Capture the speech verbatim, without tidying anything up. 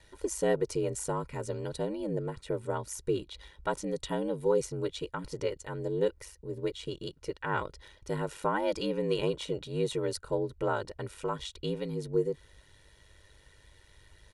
Acerbity and sarcasm not only in the matter of Ralph's speech, but in the tone of voice in which he uttered it and the looks with which he eked it out, to have fired even the ancient usurer's cold blood and flushed even his withered